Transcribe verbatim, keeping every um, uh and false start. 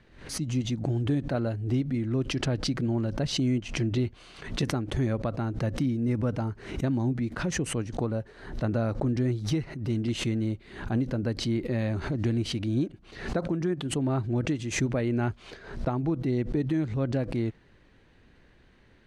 si ju ji gonde tala debi lo chuta chik non la ta shin yu chunde je zam thön yo patan ta ti ne ba da ya mau bi khasho so ji ko la tanda kunjön ye denji sheni ani tanda chi döling shigi ta kunjön tin so ma ngote ji shu ba ina tambu de pedön loja ke